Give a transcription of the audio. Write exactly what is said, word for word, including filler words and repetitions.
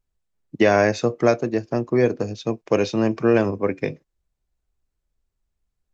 Ya esos platos ya están cubiertos, eso por eso no hay problema, porque